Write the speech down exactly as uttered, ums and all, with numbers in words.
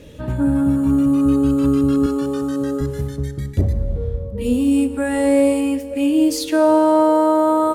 Be brave, be strong.